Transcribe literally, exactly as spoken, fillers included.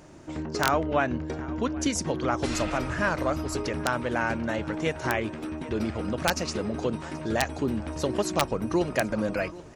เช้าวันพุธที่สิบหกตุลาคมสองพันห้าร้อยหกสิบเจ็ดตามเวลาในประเทศไทยโดยมีผมนพรัชชัยเฉลิมมงคลและคุณทรงพจน์ สุภาผลร่วมกันดำเนินราย